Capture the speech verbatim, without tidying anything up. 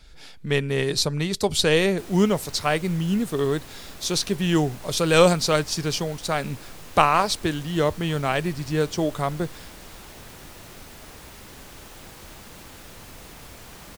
Men øh, som Næstrup sagde, uden at fortrække en mine for øvrigt, så skal vi jo, og så lavede han så et citationstegn, bare spille lige op med United i de her to kampe.